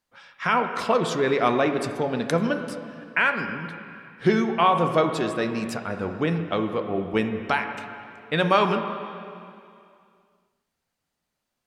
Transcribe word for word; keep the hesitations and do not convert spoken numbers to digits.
How close, really, are Labour to forming a government? And who are the voters they need to either win over or win back? In a moment.